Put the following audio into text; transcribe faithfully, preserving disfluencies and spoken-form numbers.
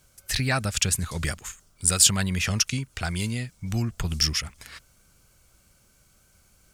Triada wczesnych objawów. Zatrzymanie miesiączki, plamienie, ból podbrzusza.